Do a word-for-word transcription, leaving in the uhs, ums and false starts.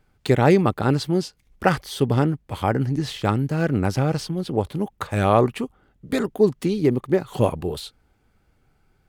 کرایہ مکانس منٛز پرٛیتھ صبحن پہاڑن ہنٛدس شاندار نظارس منٛز وۄتھنک خیال چھ بالکل تی ییٚمیک مےٚ خواب اوس۔